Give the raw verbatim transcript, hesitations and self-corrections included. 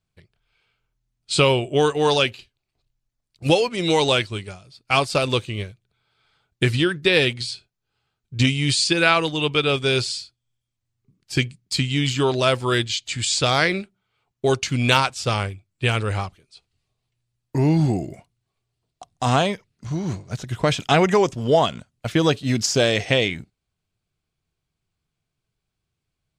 So, or or like, what would be more likely, guys, outside looking in? If you're Diggs, do you sit out a little bit of this to to use your leverage to sign or to not sign DeAndre Hopkins? Ooh. I ooh, that's a good question. I would go with one. I feel like you'd say, hey,